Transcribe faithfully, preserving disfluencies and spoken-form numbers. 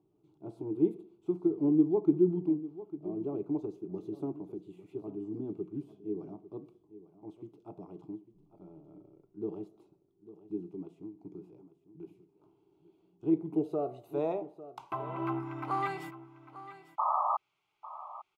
à son drift, sauf qu'on ne voit que deux boutons. Alors on me dit, mais comment ça se fait? Bon, c'est simple en fait, il suffira de zoomer un peu plus, et voilà, hop, ensuite apparaîtront euh, le reste des automations qu'on peut faire dessus. Réécoutons ça vite fait.